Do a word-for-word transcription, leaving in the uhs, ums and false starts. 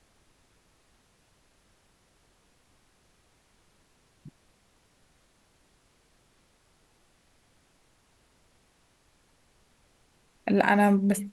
لا انا بس